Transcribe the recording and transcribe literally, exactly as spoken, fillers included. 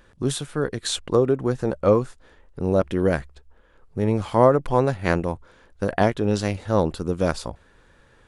Lucifer exploded with an oath and leapt erect, leaning hard upon the handle that acted as a helm to the vessel.